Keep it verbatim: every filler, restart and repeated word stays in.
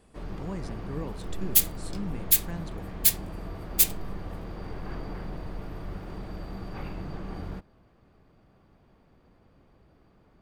Boys and girls, too, soon made friends with him.